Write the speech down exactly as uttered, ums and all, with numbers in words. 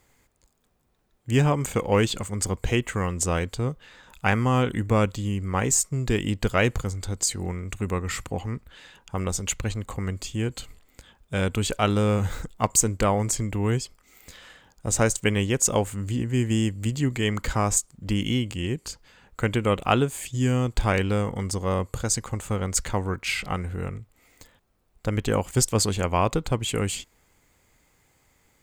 Wir haben für euch auf unserer Patreon-Seite einmal über die meisten der E drei Präsentationen drüber gesprochen, haben das entsprechend kommentiert, äh, durch alle Ups und Downs hindurch. Das heißt, wenn ihr jetzt auf w w w punkt videogamecast punkt d e geht, könnt ihr dort alle vier Teile unserer Pressekonferenz-Coverage anhören. Damit ihr auch wisst, was euch erwartet, habe ich euch